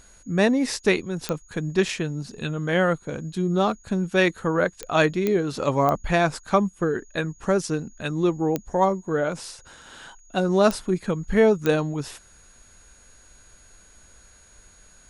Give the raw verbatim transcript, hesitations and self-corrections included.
Many statements of conditions in America do not convey correct ideas of our past comfort and present and liberal progress unless we compare them with